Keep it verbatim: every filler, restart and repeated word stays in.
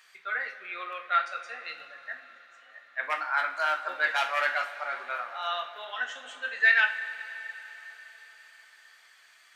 ভিতরে একটু yellow touch আছে এই যে দেখেন এবং আরটা থাকবে কাঠরে কাজ করা গুলো তো অনেক সুন্দর সুন্দর ডিজাইন